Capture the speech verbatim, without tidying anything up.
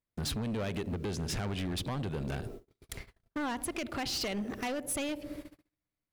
When do I get into business? How would you respond to them then? Oh, that's a good question. I would say if